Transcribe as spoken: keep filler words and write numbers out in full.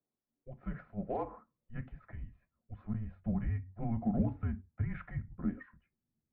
У цих словах, як і скрізь у своїй історії, великороси трішки брешуть.